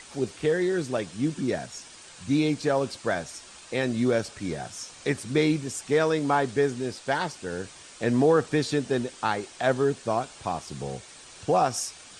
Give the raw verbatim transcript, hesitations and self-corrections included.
with carriers like U P S, D H L Express, and U S P S. It's made scaling my business faster and more efficient than I ever thought possible. Plus,